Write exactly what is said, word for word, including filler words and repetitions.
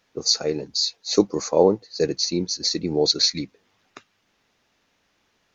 of silence, so profound that it seems the city was asleep.